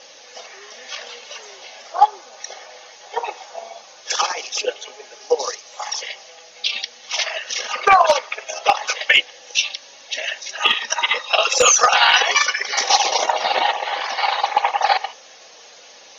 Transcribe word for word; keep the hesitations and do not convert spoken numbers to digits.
I shall win the glory. No one can stop me. Is it a surprise?